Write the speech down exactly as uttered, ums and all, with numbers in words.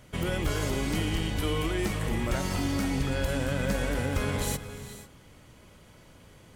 Tebe neumí tolik mraků nést.